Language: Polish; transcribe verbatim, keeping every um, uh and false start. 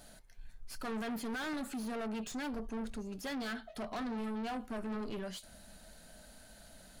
Z konwencjonalno-fizjologicznego punktu widzenia to on mię miał pewną ilość